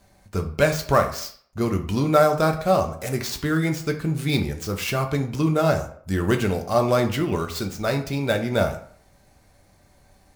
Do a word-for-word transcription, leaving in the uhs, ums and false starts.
The best price. Go to Blue Nile dot com and experience the convenience of shopping Blue Nile, the original online jeweler since nineteen ninety-nine.